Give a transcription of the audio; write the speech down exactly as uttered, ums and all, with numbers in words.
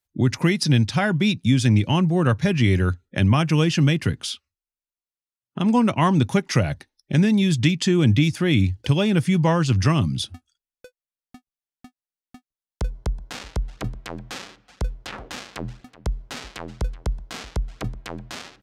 which creates an entire beat using the onboard arpeggiator and modulation matrix. I'm going to arm the quick track and then use D two and D three to lay in a few bars of drums.